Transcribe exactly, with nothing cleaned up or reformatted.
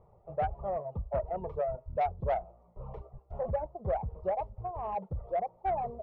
dot com or Amazon dot black. So don't forget, get a pad, get a pen,